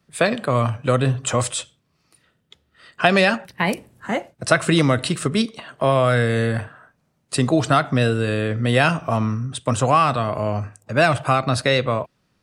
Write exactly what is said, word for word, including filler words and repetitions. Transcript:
Falk og Lotte Toft. Hej med jer. Hej. Hej. Og tak fordi jeg måtte kigge forbi og øh, til en god snak med, øh, med jer om sponsorater og erhvervspartnerskaber.